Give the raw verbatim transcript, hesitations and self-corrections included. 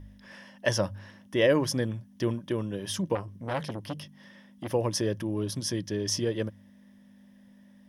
Altså, det er jo sådan en, det er jo, det er jo en super mærkelig logik, i forhold til, at du sådan set uh, siger, jamen,